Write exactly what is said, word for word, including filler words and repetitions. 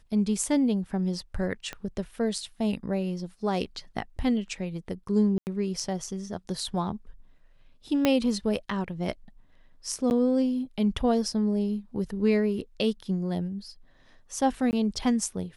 and descending from his perch with the first faint rays of light that penetrated the gloomy recesses of the swamp, he made his way out of it, slowly and toilsomely, with weary, aching limbs, suffering intensely